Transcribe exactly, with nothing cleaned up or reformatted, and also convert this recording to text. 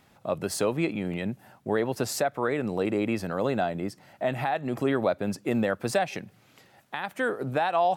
of the Soviet Union were able to separate in the late eighties and early nineties and had nuclear weapons in their possession. After that all